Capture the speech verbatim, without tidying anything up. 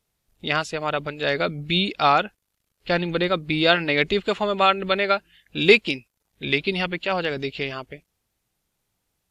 यहाँ से हमारा बन जाएगा बी आर, क्या नहीं बनेगा, बी आर नेगेटिव के फॉर्म में बाहर बनेगा, लेकिन लेकिन यहाँ पे क्या हो जाएगा, देखिए यहाँ पे